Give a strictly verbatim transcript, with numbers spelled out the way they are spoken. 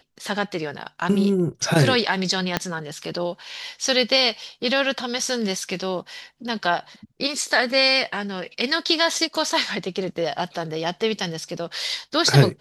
下がってるような網、うん、はい。黒い網状のやつなんですけど、それでいろいろ試すんですけど、なんかインスタであの、えのきが水耕栽培できるってあったんでやってみたんですけど、どうしてもはい。